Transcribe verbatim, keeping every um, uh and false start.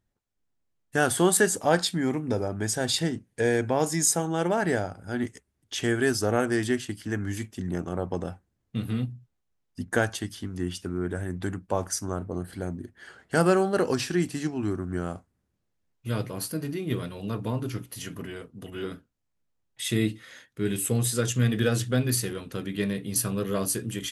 Ya son ses açmıyorum da ben. Mesela şey e, bazı insanlar var ya hani çevreye zarar verecek şekilde müzik dinleyen arabada. Hı hı. Dikkat çekeyim diye işte böyle hani dönüp baksınlar bana falan diye. Ya ben onları aşırı itici buluyorum ya. Ya aslında dediğin gibi hani onlar bana da çok itici buluyor, buluyor. Şey böyle sonsuz açmayı hani birazcık ben de seviyorum tabii, gene insanları rahatsız etmeyecek